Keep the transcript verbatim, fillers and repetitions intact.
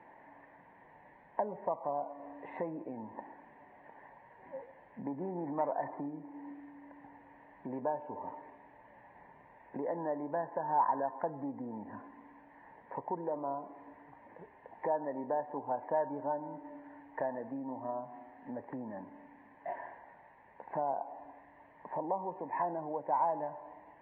ألصق شيء بدين المرأة لباسها، لأن لباسها على قد دينها، فكلما كان لباسها سابغا كان دينها متينا. فالله سبحانه وتعالى